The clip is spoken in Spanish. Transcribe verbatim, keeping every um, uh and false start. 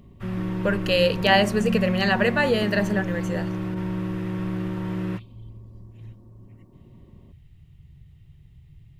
Porque ya después de que termina la prepa ya entras a la universidad.